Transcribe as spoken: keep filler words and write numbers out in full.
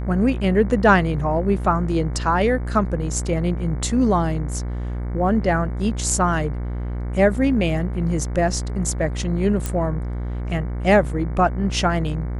When we entered the dining hall, we found the entire company standing in two lines, one down each side, every man in his best inspection uniform, and every button shining.